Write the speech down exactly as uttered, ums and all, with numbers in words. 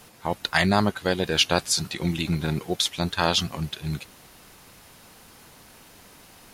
Haupteinnahmequelle der Stadt sind die umliegenden Obstplantagen und in